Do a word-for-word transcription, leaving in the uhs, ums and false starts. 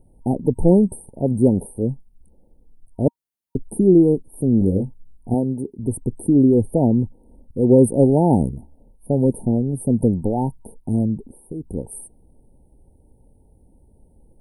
At the point of juncture, a peculiar finger, and this peculiar thumb, there was a line, from which hung something black and shapeless.